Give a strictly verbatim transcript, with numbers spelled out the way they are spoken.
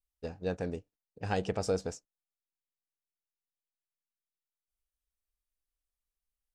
Ya, ya entendí. Ajá, ¿y qué pasó después?